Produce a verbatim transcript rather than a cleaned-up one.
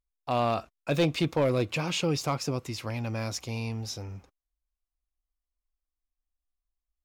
uh, I think people are like, Josh always talks about these random ass games, and